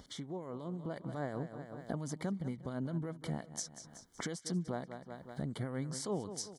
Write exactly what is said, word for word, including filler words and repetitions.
She wore a long black veil and was accompanied by a number of cats, dressed in black and carrying swords.